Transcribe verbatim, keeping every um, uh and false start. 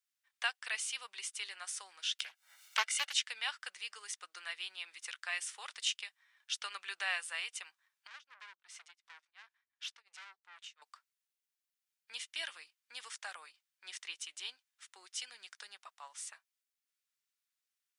так красиво блестели на солнышке. Так сеточка мягко двигалась под дуновением ветерка из форточки, что, наблюдая за этим, можно было просидеть полдня, что и делал паучок. Ни в первый, ни во второй, ни в третий день в паутину никто не попался.